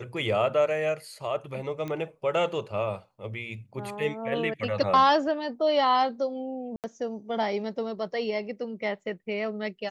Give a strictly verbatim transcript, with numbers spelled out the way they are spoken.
मेरे को याद आ रहा है यार, सात बहनों का मैंने पढ़ा तो था। अभी कुछ टाइम पहले ही हाँ नहीं, पढ़ा था। क्लास में तो यार तुम बस पढ़ाई में तुम्हें पता ही है कि तुम कैसे थे, अब मैं क्या